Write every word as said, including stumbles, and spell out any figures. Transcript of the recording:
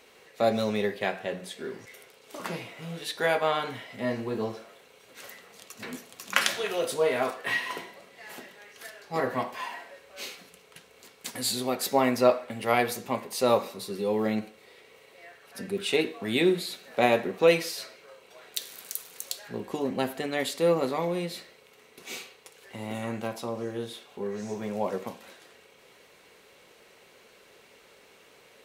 five millimeter cap head screw. Okay, and you just grab on and wiggle. And wiggle its way out. Water pump. This is what splines up and drives the pump itself. This is the O-ring. It's in good shape. Reuse. Bad, replace. A little coolant left in there still, as always. And that's all there is for removing a water pump.